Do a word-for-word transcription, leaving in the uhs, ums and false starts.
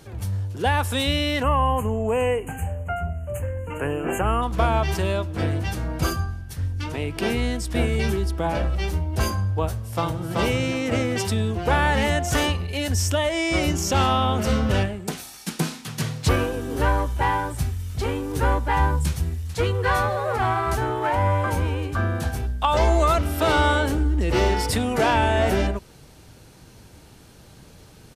Laughing all the way, bells on bobtail play, making spirits bright. What fun it is to ride and sing in a sleighing song tonight. Jingle bells, jingle bells, jingle all the way. Oh, what fun it is to ride.